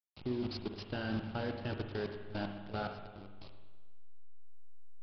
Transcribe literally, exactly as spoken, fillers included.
Tubes withstand higher temperatures than glass tubes.